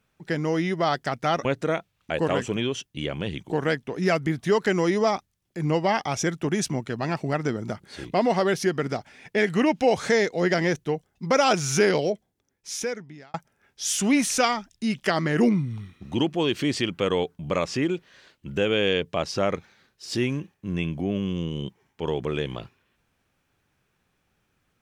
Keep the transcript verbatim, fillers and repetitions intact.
que no iba a acatar. Muestra a Estados Correcto. Unidos y a México. Correcto. Y advirtió que no iba, no va a hacer turismo, que van a jugar de verdad. Sí. Vamos a ver si es verdad. El grupo G, oigan esto, Brasil, Serbia, Suiza y Camerún. Grupo difícil, pero Brasil debe pasar sin ningún problema.